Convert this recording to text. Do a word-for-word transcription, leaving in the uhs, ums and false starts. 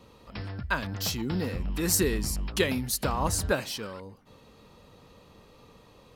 And tune in, this is GameStar Special.